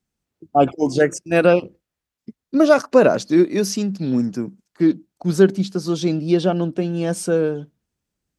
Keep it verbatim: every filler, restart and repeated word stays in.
Michael Jackson era mas já reparaste, eu eu sinto muito que que os artistas hoje em dia já não têm essa